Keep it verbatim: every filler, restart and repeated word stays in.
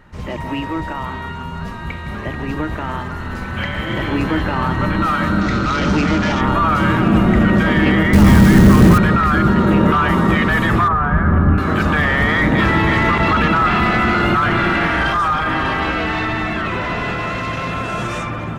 That we were gone. That we were gone. That we were gone. That we were gone. Today is April twenty-ninth, nineteen eighty-five. Today is April twenty-ninth, nineteen eighty-five.